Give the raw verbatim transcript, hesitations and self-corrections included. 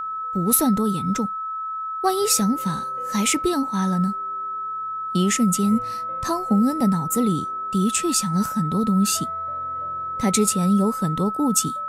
不算多严重，万一想法还是变化了呢？一瞬间，汤洪恩的脑子里的确想了很多东西。他之前有很多顾忌，